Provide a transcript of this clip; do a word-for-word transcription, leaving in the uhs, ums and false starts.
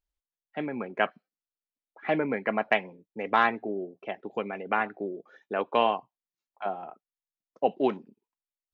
ให้มันเหมือนกับให้มันเหมือนกับมาแต่งในบ้านกูแขกทุกคนมาในบ้านกูแล้วก็เอ่ออบอุ่น